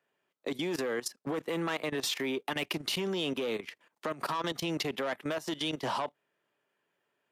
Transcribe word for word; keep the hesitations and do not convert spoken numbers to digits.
users within my industry, and I continually engage, from commenting to direct messaging to help